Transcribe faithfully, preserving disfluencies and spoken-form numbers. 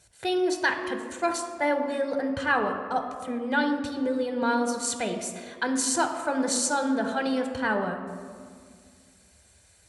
Things that could thrust their will and power up through ninety million miles of space and suck from the sun the honey of power.